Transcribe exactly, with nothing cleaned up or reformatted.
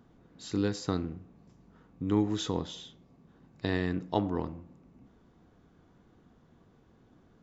Selsun Novosource and Omron